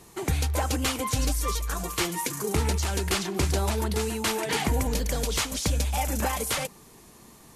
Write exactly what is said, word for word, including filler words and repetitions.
打破你的既定思想 I'm a feeling so good 让潮流跟着我动，温度以无二的酷，都等我出现 Everybody say